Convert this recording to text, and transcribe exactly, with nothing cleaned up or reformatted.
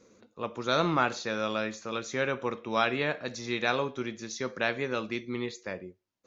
La posada en marxa de la instal·lació aeroportuària exigirà l'autorització prèvia del dit Ministeri.